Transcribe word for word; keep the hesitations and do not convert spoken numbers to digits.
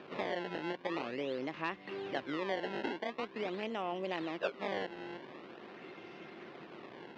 โทรมาไปไหนเลยนะคะแบบนี้เลยได้ไปเตรียมให้น้องเวลาน้องจะโทร